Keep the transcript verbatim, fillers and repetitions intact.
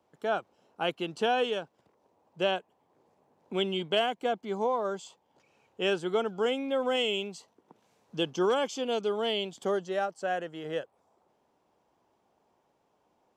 back up. I can tell you that when you back up your horse, is we're going to bring the reins, the direction of the reins towards the outside of your hip.